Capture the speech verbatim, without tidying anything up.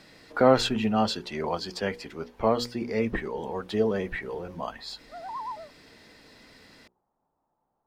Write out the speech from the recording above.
Carcinogenicity was detected with parsley apule or dill apule in mice.